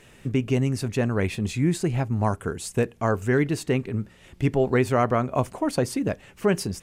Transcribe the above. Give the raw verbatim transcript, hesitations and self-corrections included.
Beginnings of generations usually have markers that are very distinct, and people raise their eyebrow and, of course, I see that. For instance,